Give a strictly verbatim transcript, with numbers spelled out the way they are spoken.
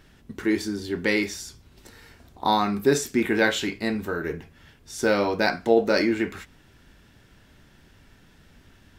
It produces your bass. On this speaker is actually inverted. So that bulb that usually